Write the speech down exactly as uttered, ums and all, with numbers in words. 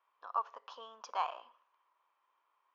of the king today.